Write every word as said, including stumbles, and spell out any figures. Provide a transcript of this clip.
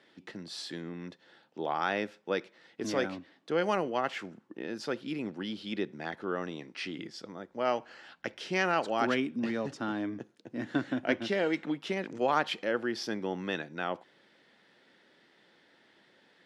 consumed live. Like, it's yeah. like, do I want to watch, it's like eating reheated macaroni and cheese. I'm like, well, I cannot it's watch. Great in real time. I can't, we, we can't watch every single minute. Now,